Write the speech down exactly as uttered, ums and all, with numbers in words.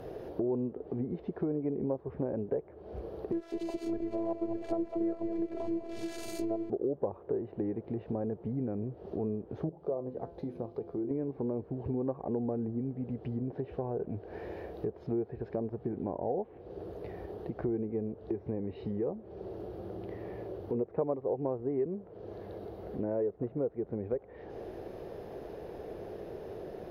Und wie ich die Königin immer so schnell entdecke, beobachte ich lediglich meine Bienen und suche gar nicht aktiv nach der Königin, sondern suche nur nach Anomalien, wie die Bienen sich verhalten. Jetzt löse ich das ganze Bild mal auf. Die Königin ist nämlich hier. Und jetzt kann man das auch mal sehen. Naja, jetzt nicht mehr, jetzt geht es nämlich weg.